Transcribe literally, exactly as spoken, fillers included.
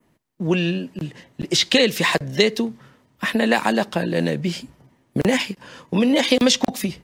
والإشكال في حد ذاته احنا لا علاقة لنا به من ناحية، ومن ناحية مشكوك فيه.